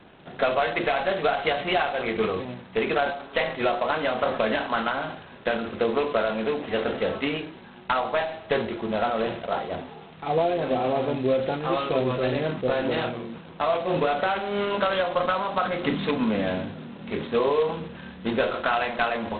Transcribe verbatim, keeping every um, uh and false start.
Kalau paling tidak ada juga sia-sia kan gitu loh. Jadi kita cek di lapangan yang terbanyak mana dan betul-betul barang itu bisa terjadi awet dan digunakan oleh rakyat. Awalnya Pak, awal pembuatan awal pembuatannya banyak. Awal pembuatan kalau yang pertama pakai gipsum ya, gipsum hingga ke kaleng-kaleng